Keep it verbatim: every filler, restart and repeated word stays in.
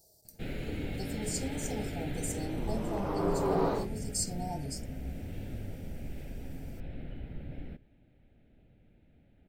Definiciones semejantes se encuentran en los primitivos diccionarios.